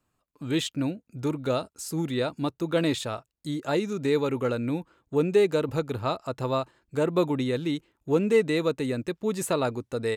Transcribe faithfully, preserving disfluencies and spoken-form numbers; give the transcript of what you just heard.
ವಿಷ್ಣು, ದುರ್ಗಾ, ಸೂರ್ಯ ಮತ್ತು ಗಣೇಶ ಈ ಐದು ದೇವರುಗಳನ್ನು ಒಂದೇ ಗರ್ಭಗೃಹ ಅಥವಾ ಗರ್ಭಗುಡಿಯಲ್ಲಿ ಒಂದೇ ದೇವತೆಯಂತೆ ಪೂಜಿಸಲಾಗುತ್ತದೆ.